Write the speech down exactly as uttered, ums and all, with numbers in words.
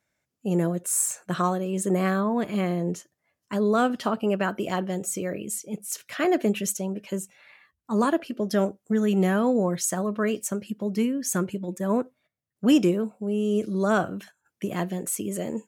You know, it's the holidays now, and I love talking about the Advent series. It's kind of interesting because a lot of people don't really know or celebrate. Some people do, some people don't. We do. We love the Advent season.